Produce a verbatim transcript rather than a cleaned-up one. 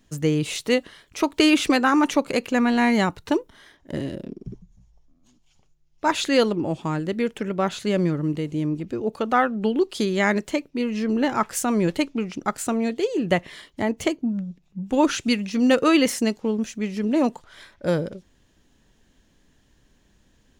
değişti. Çok değişmedi ama çok eklemeler yaptım. Ee, başlayalım o halde. Bir türlü başlayamıyorum dediğim gibi. O kadar dolu ki yani tek bir cümle aksamıyor. Tek bir cümle aksamıyor değil de yani tek boş bir cümle, öylesine kurulmuş bir cümle yok. Ee,